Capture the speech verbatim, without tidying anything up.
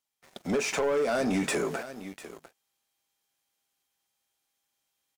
Mish Toy on YouTube. On YouTube.